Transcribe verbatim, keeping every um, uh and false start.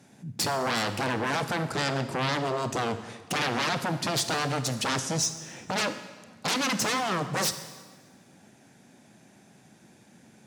to uh, get away from Common Core. We need to get away from two standards of justice. You know, I'm going to tell you, this